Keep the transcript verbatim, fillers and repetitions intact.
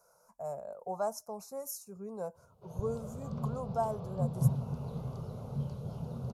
Heu, on va se pencher sur une revue globale de la